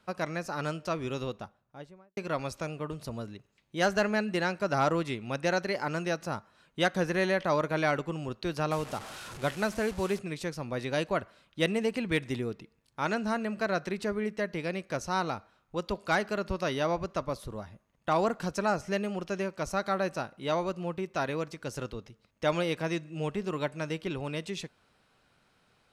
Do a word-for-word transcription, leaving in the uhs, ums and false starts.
करण्यास आनंदचा विरोध होता अशी माहिती ग्रामस्थांकडून समजली। याच दरम्यान दिनांक दहा रोजी मध्यरात्री आनंद याचा या खजरेल्या टावरखाली अडकून मृत्यू झाला होता। घटनास्थळी पोलीस निरीक्षक संभाजी गायकवाड यांनी देखील भेट दिली होती। आनंद हा नेमका रात्रीच्या वेळी त्या ठिकाणी कसा आला व तो काय करत होता याबाबत तपास सुरू आहे। टावर खचला असल्याने मृतदेह कसा काढायचा याबाबत मोठी तारेवरची कसरत होती, त्यामुळे एखादी मोठी दुर्घटना देखील होण्याची शक्यता